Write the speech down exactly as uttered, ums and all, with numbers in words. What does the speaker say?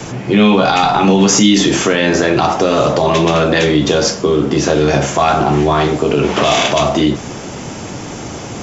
you know, I'm overseas with friends, and after a tournament, then we just go decide to have fun, unwind, go to the club, party.